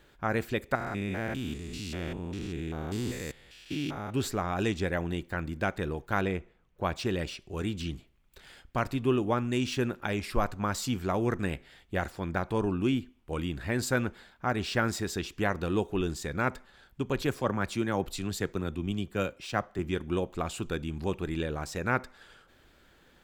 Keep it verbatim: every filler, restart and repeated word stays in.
a reflecta a dus la alegerea unei candidate locale cu aceleași origini. Partidul One Nation a eșuat masiv la urne, iar fondatorul lui, Pauline Hanson, are șanse să-și piardă locul în Senat, după ce formațiunea obținuse până duminică șapte virgulă opt la sută din voturile la Senat,